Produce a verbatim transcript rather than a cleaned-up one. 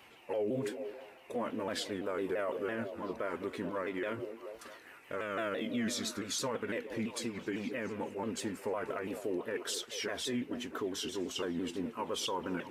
old, quite nicely laid out there, not a bad looking radio. Uh, it uses the Cybernet P T B M one two five A four X chassis, which of course is also used in other Cybernet